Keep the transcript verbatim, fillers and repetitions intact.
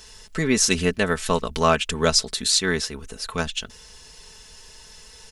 Previously, he had never felt obliged to wrestle too seriously with this question.